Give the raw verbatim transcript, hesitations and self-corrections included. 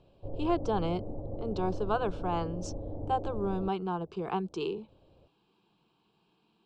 He had done it, in dearth of other friends, that the room might not appear empty.